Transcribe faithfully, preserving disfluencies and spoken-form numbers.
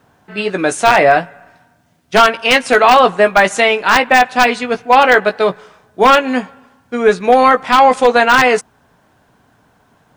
be the Messiah, John answered all of them by saying, I baptize you with water, but the one who is more powerful than I is